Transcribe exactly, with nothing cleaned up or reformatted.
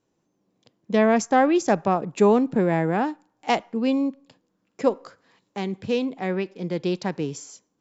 there are stories about Joan Pereira Edwin Koek and Paine Eric in the database